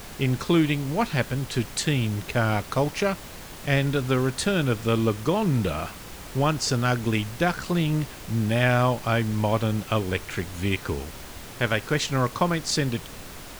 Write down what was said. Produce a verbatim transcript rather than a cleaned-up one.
including what happened to teen car culture and the return of the Lagonda, once an ugly duckling, now a modern electric vehicle. Have a question or a comment, send it